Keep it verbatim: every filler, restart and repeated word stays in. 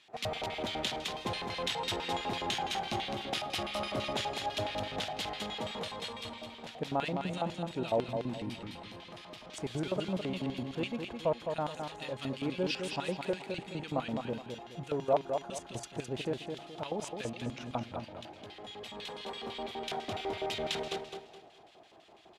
Gemeinsamen Glauben. Sie hören den Predigt-Podcast der Evangelisch-Freikirchlichen Gemeinde The Rock-Kirche aus Berlin-Spandau.